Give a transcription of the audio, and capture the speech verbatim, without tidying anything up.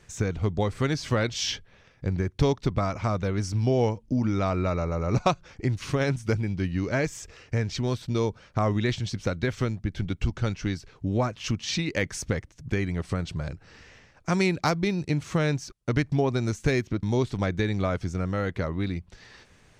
said her boyfriend is French, and they talked about how there is more ooh la la la la la la in France than in the U S, and she wants to know how relationships are different between the two countries. What should she expect dating a French man? I mean, I've been in France a bit more than the States, but most of my dating life is in America, really.